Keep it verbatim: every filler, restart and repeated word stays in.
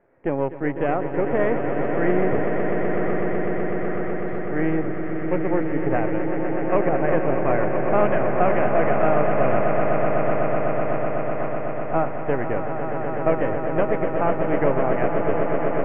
Getting a little freaked out. It's okay. Just breathe. Just breathe. What's the worst that could happen? Oh god, my head's on fire. Oh no. Oh god. Oh god. Oh no. Ah, there we go. Okay, nothing could possibly go wrong after this.